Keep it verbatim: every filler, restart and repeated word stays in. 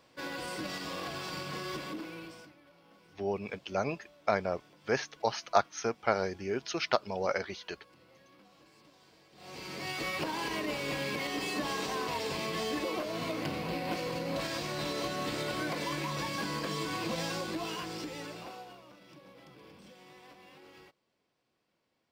wurden entlang einer West-Ost-Achse parallel zur Stadtmauer errichtet.